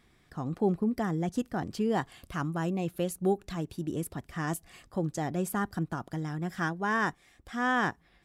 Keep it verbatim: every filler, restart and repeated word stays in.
ของภูมิคุ้มกันและคิดก่อนเชื่อถามไว้ใน Facebook ไทย พี บี เอส Podcast คงจะได้ทราบคำตอบกันแล้วนะคะว่าถ้า